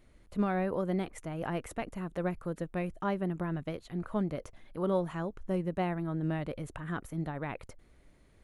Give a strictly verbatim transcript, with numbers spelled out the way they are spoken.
Tomorrow or the next day, I expect to have the records of both Ivan Abramovich and Condit. It will all help, though the bearing on the murder is perhaps indirect.